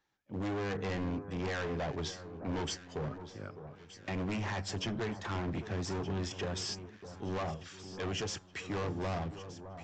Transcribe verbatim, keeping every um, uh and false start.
We were in the area that was most poor. Yeah. And we had such a great time because it was just love. It was just pure love.